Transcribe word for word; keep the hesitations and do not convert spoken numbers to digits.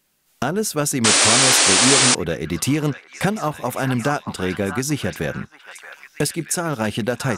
Alles, was Sie mit Corners kreieren oder editieren, kann auch auf einem Datenträger gesichert werden. Es gibt zahlreiche Dateiträger.